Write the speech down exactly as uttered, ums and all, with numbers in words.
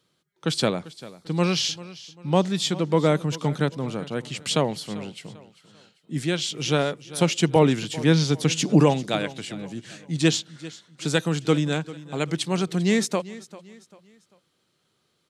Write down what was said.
Kościele, ty możesz modlić się do Boga o jakąś konkretną rzecz, o jakiś przełom w swoim życiu. I wiesz, że coś cię boli w życiu, wiesz, że coś ci urąga, jak to się mówi. Idziesz przez jakąś dolinę, ale być może to nie jest to